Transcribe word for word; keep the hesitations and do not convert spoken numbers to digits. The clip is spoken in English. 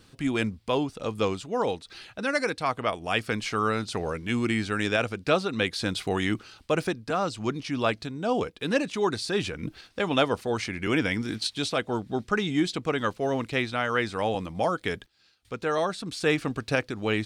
you in both of those worlds. And they're not going to talk about life insurance or annuities or any of that if it doesn't make sense for you. But if it does, wouldn't you like to know it? And then it's your decision. They will never force you to do anything. It's just like we're we're pretty used to putting our four oh one k's and I R As are all on the market. But there are some safe and protected ways